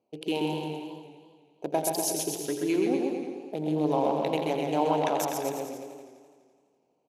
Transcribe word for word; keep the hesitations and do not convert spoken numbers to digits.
making the best decisions for you and you alone. And again, no one else can make